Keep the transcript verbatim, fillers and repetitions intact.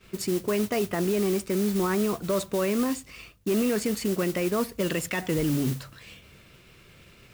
cincuenta y también en este mismo año dos poemas, y en mil novecientos cincuenta y dos El rescate del mundo.